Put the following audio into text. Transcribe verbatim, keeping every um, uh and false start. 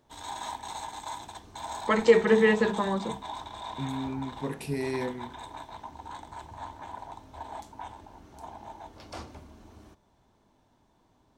¿Por qué prefieres ser famoso? Mm, porque,